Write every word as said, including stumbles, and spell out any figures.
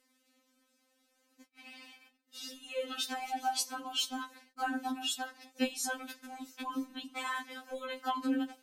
Hienosta ja vastaavasta, kartanosta, veisannut muut tuot mitään ja vuoden kaudella.